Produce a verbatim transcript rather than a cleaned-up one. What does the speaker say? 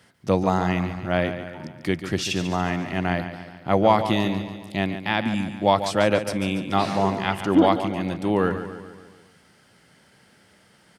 the line, right? Good Christian line. And I, I walk in, and Abby walks right up to me not long after walking in the door.